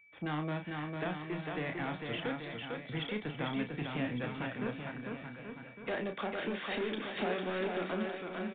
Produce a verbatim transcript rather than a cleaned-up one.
Name, das ist der erste Schritt. Wie steht es damit bisher in der Praxis? Ja, in der Praxis fehlt es teilweise an